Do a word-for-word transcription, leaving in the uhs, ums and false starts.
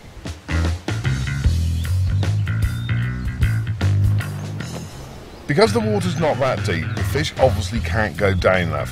Because the water's not that deep, the fish obviously can't go down that